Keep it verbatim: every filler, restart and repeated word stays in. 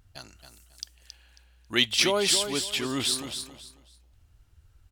Rejoice with Jerusalem.